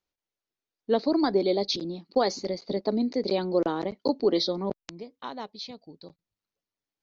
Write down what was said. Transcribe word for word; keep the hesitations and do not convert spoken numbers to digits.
La forma delle lacinie può essere strettamente triangolare oppure sono oblunghe ad apice acuto.